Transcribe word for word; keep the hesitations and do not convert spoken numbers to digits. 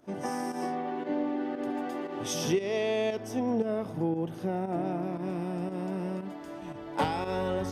Als je te naar goed gaat, alles